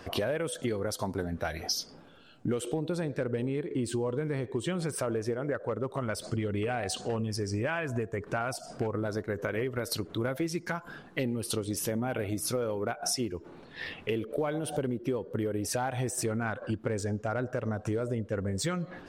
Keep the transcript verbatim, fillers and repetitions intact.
parqueaderos y obras complementarias. Los puntos a intervenir y su orden de ejecución se establecieron de acuerdo con las prioridades o necesidades detectadas por la Secretaría de Infraestructura Física en nuestro sistema de registro de obra Ciro, el cual nos permitió priorizar, gestionar y presentar alternativas de intervención